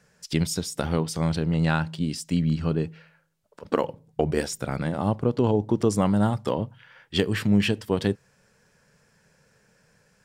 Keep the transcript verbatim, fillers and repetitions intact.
S tím se vztahují samozřejmě nějaký jistý výhody pro obě strany a pro tu holku to znamená to, že už může tvořit